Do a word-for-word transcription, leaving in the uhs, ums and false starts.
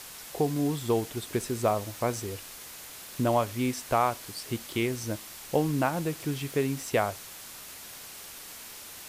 como os outros precisavam fazer. Não havia status, riqueza ou nada que os diferenciasse.